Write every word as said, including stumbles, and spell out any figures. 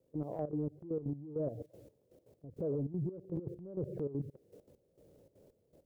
in our audience here in the U S Okay, when you hear from this ministry,